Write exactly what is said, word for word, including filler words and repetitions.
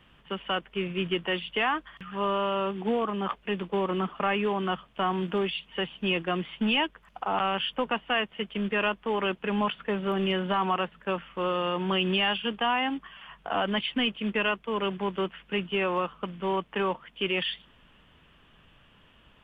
осадки в виде дождя. В горных, предгорных районах там дождь со снегом, снег. А что касается температуры, в приморской зоне заморозков мы не ожидаем. Ночные температуры будут в пределах до трёх-шести